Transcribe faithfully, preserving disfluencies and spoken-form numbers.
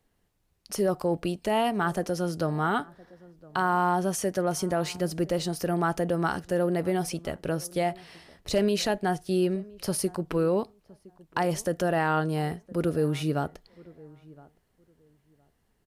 si to koupíte, máte to zas doma a zase je to vlastně další ta zbytečnost, kterou máte doma a kterou nevynosíte. Prostě přemýšlet nad tím, co si kupuju a jestli to reálně budu využívat.